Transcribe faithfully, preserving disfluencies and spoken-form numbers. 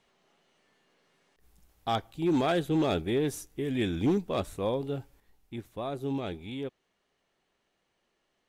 Aqui mais uma vez ele limpa a solda e faz uma guia